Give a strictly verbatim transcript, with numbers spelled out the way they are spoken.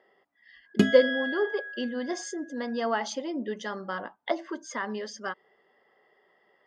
Dda Lmulud ilul ass n tmanya u ɛecrin Duǧember alef u ttɛemya u sebɛa.